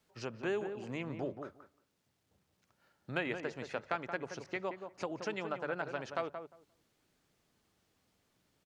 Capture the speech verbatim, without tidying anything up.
że był z nim Bóg. My jesteśmy świadkami tego wszystkiego, co uczynił na terenach zamieszkałych